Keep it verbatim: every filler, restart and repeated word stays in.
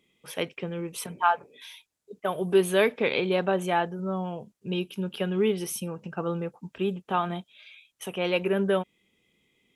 sai do Keanu Reeves sentado. Então, o Berserker, ele é baseado no meio que no Keanu Reeves, assim, o tem cabelo meio comprido e tal, né. Só que aí ele é grandão.